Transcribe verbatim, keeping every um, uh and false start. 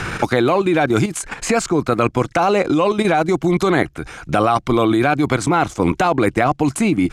Ok, Lolli Radio Hits si ascolta dal portale lolli radio punto net, dall'app Lolli Radio per smartphone, tablet e Apple T V